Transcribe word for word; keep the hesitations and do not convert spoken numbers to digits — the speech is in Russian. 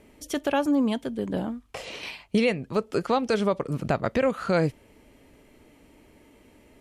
Это разные методы, да. Елена, вот к вам тоже вопрос. Да, во-первых,